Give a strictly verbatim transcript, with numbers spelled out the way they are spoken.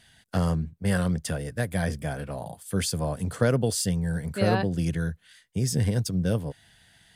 Um, man, I'm going to tell you, that guy's got it all. First of all, incredible singer, incredible yeah. leader. He's a handsome devil.